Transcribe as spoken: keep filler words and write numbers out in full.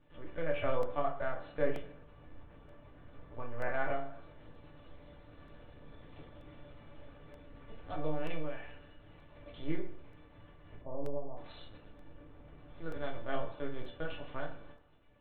So we finished our little talk about station. When you ran out of, not going anywhere. You, all lost. You're looking at a Battle thirty-eight special, friend.